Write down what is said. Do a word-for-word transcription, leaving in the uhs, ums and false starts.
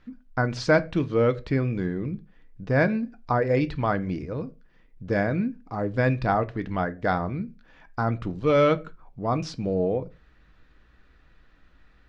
and set to work till noon. Then I ate my meal. Then I went out with my gun and to work once more.